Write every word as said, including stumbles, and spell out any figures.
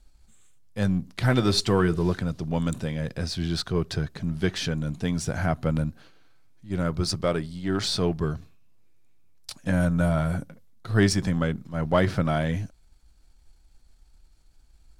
and kind of the story of the looking at the woman thing, as we just go to conviction and things that happen. And, you know, I was about a year sober, and uh, crazy thing, my, my wife and I,